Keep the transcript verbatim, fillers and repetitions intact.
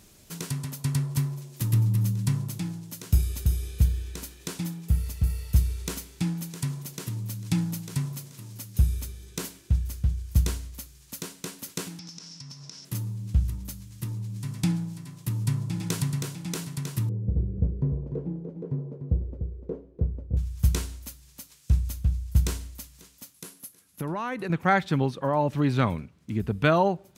The ride and the crash cymbals are all three zone. You get the bell,